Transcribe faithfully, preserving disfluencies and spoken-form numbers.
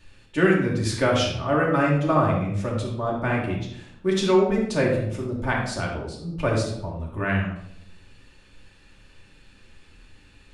During the discussion, I remained lying in front of my baggage, which had all been taken from the pack saddles and placed upon the ground.